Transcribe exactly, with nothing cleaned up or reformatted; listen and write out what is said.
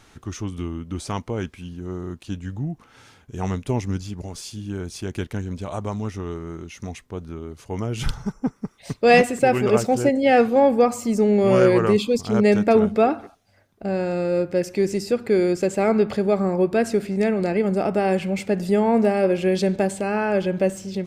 quelque chose de, de sympa et puis euh, qui ait du goût. Et en même temps, je me dis, bon, si, euh, s'il y a quelqu'un qui va me dire, ah bah moi, je ne mange pas de fromage. Ouais, c'est ça, il faudrait se renseigner avant, voir s'ils ont euh, ouais, voilà. des choses qu'ils ah, n'aiment pas ouais. ou pas. Euh, parce que c'est sûr que ça sert à rien de prévoir un repas si au final on arrive en disant, ah bah je mange pas de viande, ah, je, j'aime pas ça, j'aime pas ci, j'aime